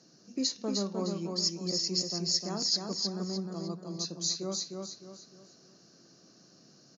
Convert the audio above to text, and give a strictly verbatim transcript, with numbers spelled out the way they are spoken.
Principis pedagògics i assistencials que fonamenten la concepció